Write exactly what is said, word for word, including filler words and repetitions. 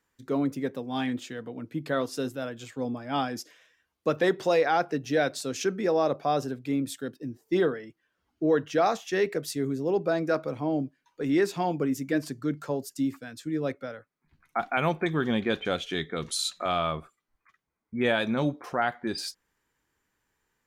going to get the lion's share. But when Pete Carroll says that, I just roll my eyes. But they play at the Jets, so should be a lot of positive game script in theory. Or Josh Jacobs here, who's a little banged up at home, but he is home, but he's against a good Colts defense. Who do you like better? I don't think we're going to get Josh Jacobs. Uh, yeah, no practice